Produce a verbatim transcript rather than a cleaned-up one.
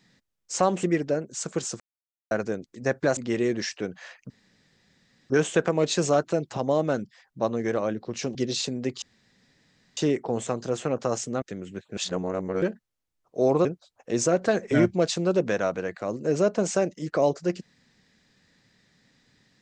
Samsun birden sıfır sıfır verdin. Deplasman geriye düştün. Göztepe maçı zaten tamamen bana göre Ali Koç'un girişindeki konsantrasyon hatasından düşünmüştüm oraya. Orada e zaten evet. Eyüp maçında da berabere kaldın. E zaten sen ilk altıdaki